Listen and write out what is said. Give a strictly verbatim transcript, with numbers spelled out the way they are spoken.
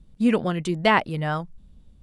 You don't want to do that, you know.